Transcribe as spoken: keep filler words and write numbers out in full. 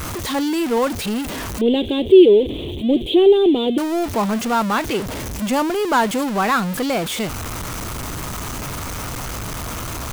થલ્લી રોડથી મુલાકાતીઓ મુથિયાલા માદુવુ પહોંચવા માટે જમણી બાજુ વળાંક લે છે.